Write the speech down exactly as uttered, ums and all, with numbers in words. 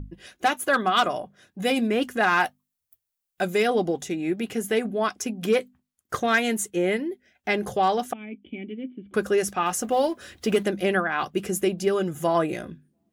That's their model. They make that available to you because they want to get clients in and qualified candidates as quickly as possible to get them in or out because they deal in volume.